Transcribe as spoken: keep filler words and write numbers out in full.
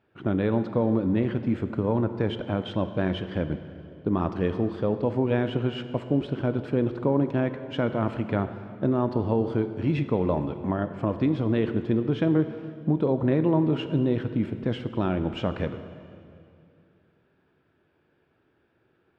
naar Nederland komen een negatieve coronatestuitslag bij zich hebben. De maatregel geldt al voor reizigers afkomstig uit het Verenigd Koninkrijk, Zuid-Afrika en een aantal hoge risicolanden. Maar vanaf dinsdag negenentwintig december moeten ook Nederlanders een negatieve testverklaring op zak hebben.